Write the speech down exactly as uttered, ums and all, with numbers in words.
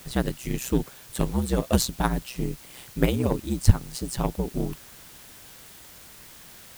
下的局数总共只有二十八局，没有一场是超过五。